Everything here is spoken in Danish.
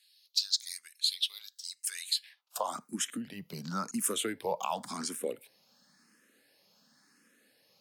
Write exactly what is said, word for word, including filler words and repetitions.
til at skabe seksuelle deepfakes fra uskyldige billeder i forsøg på at afpresse folk.